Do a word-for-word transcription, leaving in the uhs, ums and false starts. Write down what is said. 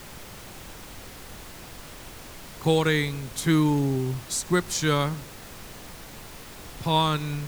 According to Scripture, upon